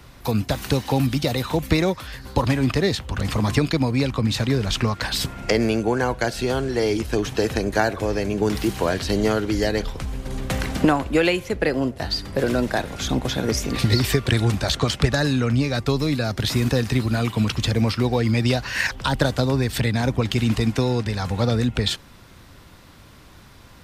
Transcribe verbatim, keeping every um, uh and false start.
contacto con Villarejo, pero por mero interés, por la información que movía el comisario de las cloacas. ¿En ninguna ocasión le hizo usted encargo de ningún tipo al señor Villarejo? No, yo le hice preguntas, pero no encargos, son cosas distintas. Le hice preguntas. Cospedal lo niega todo y la presidenta del tribunal, como escucharemos luego a y media, ha tratado de frenar cualquier intento de la abogada del P S O E